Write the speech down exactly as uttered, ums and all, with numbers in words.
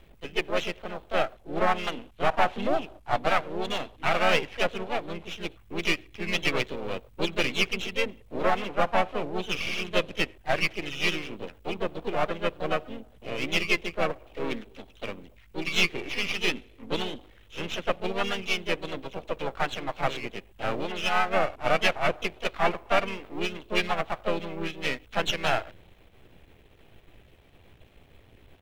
Бізге былайша айтқан уақытта уранның запасы мол, а бірақ оны ары қарай іске асыруға мүмкіншілік өте төмен деп айтуға болады. Бұл бір. Екіншіден, уранның запасы осы жүз жылда бітеді, әрі кеткені жүз елу жылда. Бұл да бүкіл адамзат баласын энергетикалық тәуелділіктен құтқарады. Бұл екі. Үшіншіден, бұның жұмыс жасап болғаннан кейін де бұны тоқтатуға қаншама қаржы кетеді. Оның жаңағы радиоактивті қалдықтарын өзін қоймаға сақтаудың өзіне қаншама